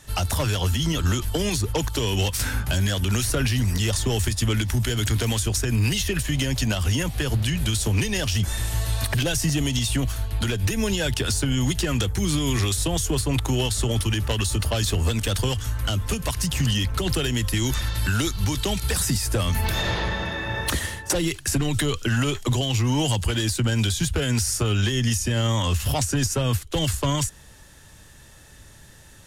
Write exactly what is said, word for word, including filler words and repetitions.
à Travers-Vigne le onze octobre. Un air de nostalgie hier soir au Festival de Poupées avec notamment sur scène Michel Fugain qui n'a rien perdu de son énergie. La sixième édition de la Démoniaque ce week-end à Pouzauges. cent soixante coureurs seront au départ de ce trail sur vingt-quatre heures, un peu particulier. Quant à la météo, le beau temps persiste. Ça y est, c'est donc le grand jour. Après des semaines de suspense, les lycéens français savent enfin